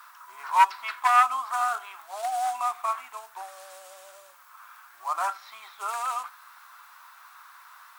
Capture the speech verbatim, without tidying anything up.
Et vos petits pas, nous arriverons la faridondon. Voilà six heures.